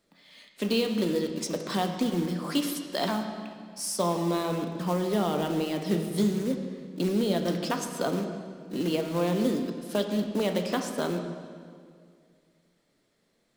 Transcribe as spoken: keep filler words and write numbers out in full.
För det blir liksom ett paradigmskifte ja. som um, har att göra med hur vi i medelklassen lever våra liv. För att medelklassen